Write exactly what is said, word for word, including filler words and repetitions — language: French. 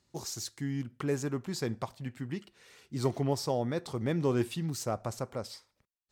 c'est ce qui plaisait le plus à une partie du public. Ils ont commencé à en mettre même dans des films où ça n'a pas sa place.